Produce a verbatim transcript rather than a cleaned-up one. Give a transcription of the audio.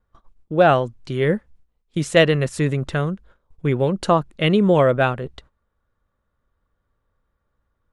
"Well, dear," he said in a soothing tone, "we won't talk any more about it."